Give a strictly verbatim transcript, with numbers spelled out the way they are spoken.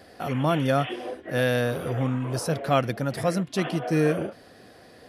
Almanya hûn li ser kar dikin. Dixwazim çekî tu